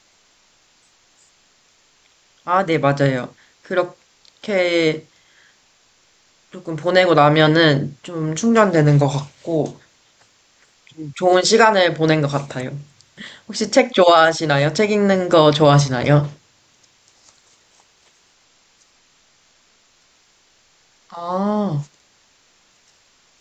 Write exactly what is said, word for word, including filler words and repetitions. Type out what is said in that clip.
아, 네, 맞아요. 그렇게 조금 보내고 나면은 좀 충전되는 것 같고, 좀 좋은 시간을 보낸 것 같아요. 혹시 책 좋아하시나요? 책 읽는 거 좋아하시나요? 아,